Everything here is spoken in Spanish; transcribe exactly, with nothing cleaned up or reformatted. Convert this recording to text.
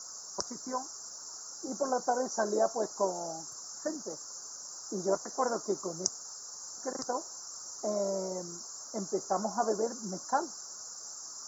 posición y por la tarde salía pues con gente. Y yo recuerdo que con este secreto eh, empezamos a beber mezcal.